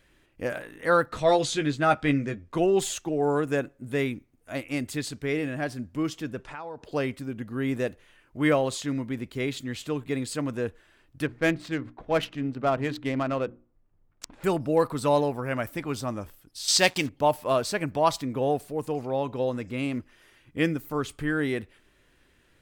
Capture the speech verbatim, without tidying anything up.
Uh, Erik Karlsson has not been the goal scorer that they anticipated and hasn't boosted the power play to the degree that we all assume would be the case. And you're still getting some of the defensive questions about his game. I know that Phil Bourque was all over him. I think it was on the second buff, uh, second Boston goal, fourth overall goal in the game in the first period.